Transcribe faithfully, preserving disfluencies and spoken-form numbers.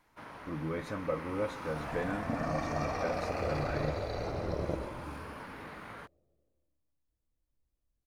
Produeixen verdures que es venen en els mercats de Lahey.